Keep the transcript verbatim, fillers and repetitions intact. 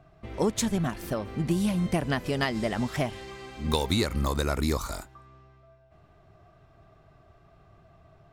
ocho de marzo, Día Internacional de la Mujer. Gobierno de La Rioja.